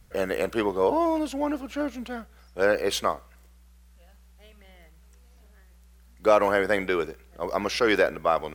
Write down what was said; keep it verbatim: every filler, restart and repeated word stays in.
And and people go, oh, there's a wonderful church in town. It's not. Yeah. Amen. God don't have anything to do with it. I'm going to show you that in the Bible